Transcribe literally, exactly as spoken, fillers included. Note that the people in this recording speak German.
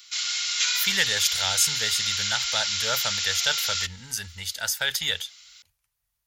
Viele der Straßen, welche die benachbarten Dörfer mit der Stadt verbinden, sind nicht asphaltiert.